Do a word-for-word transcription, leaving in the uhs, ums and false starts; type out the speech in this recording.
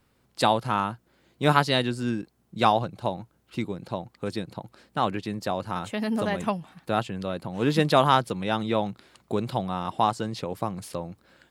教他，因为他现在就是腰很痛、屁股很痛、核心很痛，那我就先教他，全身都在痛，对，他全身都在痛，我就先教他怎么样用滚筒啊、花生球放松，